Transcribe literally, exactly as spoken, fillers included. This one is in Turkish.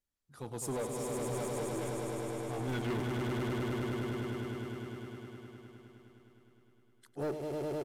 Kafası var. Tahmin ediyorum. O